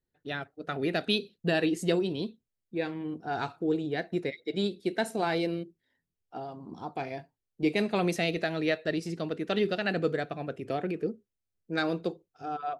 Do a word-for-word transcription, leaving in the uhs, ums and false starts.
yang aku ketahui, tapi dari sejauh ini yang uh, aku lihat gitu ya. Jadi kita selain um, apa ya? Jadi kan kalau misalnya kita ngelihat dari sisi kompetitor juga kan ada beberapa kompetitor gitu. Nah untuk uh,